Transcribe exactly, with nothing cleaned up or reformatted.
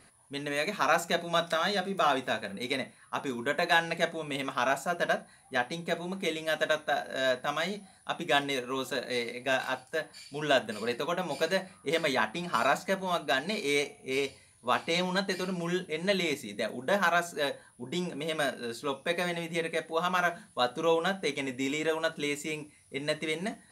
මෙන්න මේ වගේ හරස් කැපුමක් තමයි අපි භාවිතා කරන්නේ. ඒ කියන්නේ අපි උඩට ගන්න කැපුම මෙහෙම හරස් අතටත් යටින් කැපුම කෙලින් අතටත් තමයි අපි ගන්න රෝස අත්ත මුල් අද්දනකොට. එතකොට මොකද එහෙම යටින් හරස් කැපුමක් ගන්න ඒ ඒ වටේ වුණත් එතකොට මුල් එන්න ලේසි. දැන් උඩ හරස් උඩින් මෙහෙම ස්ලොප් එක වෙන විදිහට කැපුවාම අර වතුර වුණත් ඒ කියන්නේ දිලීර වුණත් ලේසියෙන් එන්නේ නැති වෙන්න